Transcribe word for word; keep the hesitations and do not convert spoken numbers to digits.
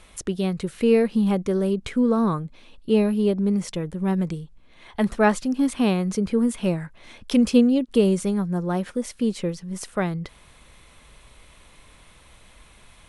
began to fear he had delayed too long ere he administered the remedy, and thrusting his hands into his hair, continued gazing on the lifeless features of his friend.